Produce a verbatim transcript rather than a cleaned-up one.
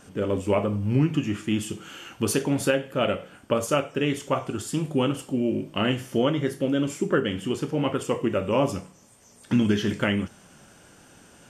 tela zoada muito difícil. Você consegue, cara, passar três, quatro, cinco anos com o iPhone respondendo super bem. Se você for uma pessoa cuidadosa, não deixa ele cair no...